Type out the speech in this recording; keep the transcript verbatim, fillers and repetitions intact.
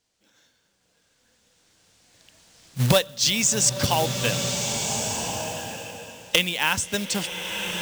But Jesus called them, and he asked them to